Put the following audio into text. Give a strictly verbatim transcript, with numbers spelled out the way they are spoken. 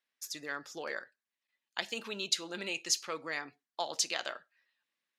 through their employer. I think we need to eliminate this program altogether.